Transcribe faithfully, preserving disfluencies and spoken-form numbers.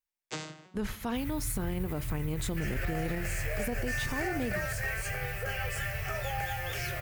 The final sign of a financial manipulator is that they try to make